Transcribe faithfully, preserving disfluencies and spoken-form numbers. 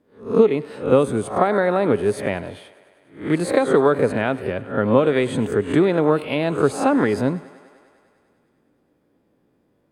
including those whose primary language is Spanish. We discuss her work as an advocate, her motivations for doing the work, and for some reason,